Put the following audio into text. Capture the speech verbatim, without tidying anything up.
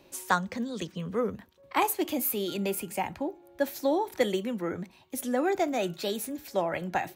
sunken living room. As we can see in this example, the floor of the living room is lower than the adjacent flooring by